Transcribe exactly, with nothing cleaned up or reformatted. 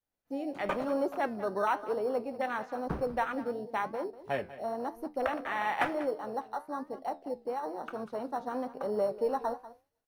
اديله نسب جرعات قليله جدا عشان الكبد عندي التعبان. حلو. آه نفس الكلام اقلل الاملاح اصلا في الاكل بتاعي عشان مش هينفع عشان الكلى